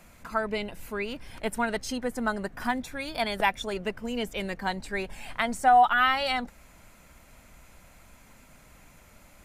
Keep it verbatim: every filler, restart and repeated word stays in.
carbon free. It's one of the cheapest among the country and is actually the cleanest in the country. And so I am